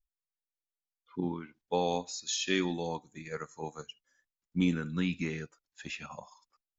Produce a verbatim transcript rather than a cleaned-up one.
Púr bás a séú lá go bhí ar a bhógair míle naoi gcéad fiche hocht.